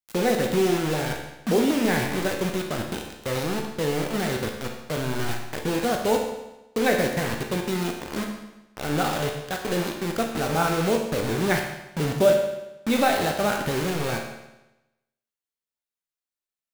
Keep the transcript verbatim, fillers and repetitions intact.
số ngày phải thu là bốn mươi ngàn. Như vậy công ty quản trị cái số này được một phần phải thu rất là tốt. Số ngày phải trả thì công ty nợ các cái đơn vị cung cấp là ba mươi mốt phẩy bốn ngày bình quân. Như vậy là các bạn thấy rằng là